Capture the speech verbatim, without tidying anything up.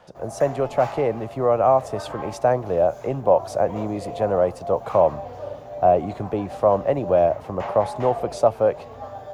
And send your track in if you're an artist from East Anglia, inbox at new music generator dot com. Uh, you can be from anywhere from across Norfolk, Suffolk,